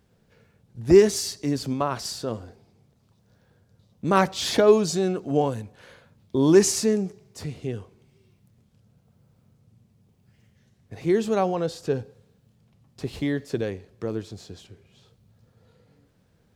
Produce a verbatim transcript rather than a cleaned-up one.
This is my son, my chosen one. Listen to him. And here's what I want us to, to hear today, brothers and sisters.